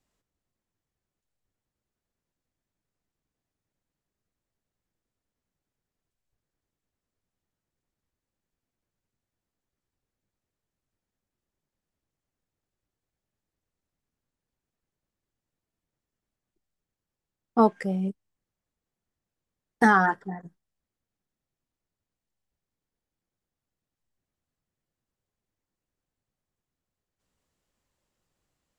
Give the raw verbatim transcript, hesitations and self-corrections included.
Ok. Ah, claro.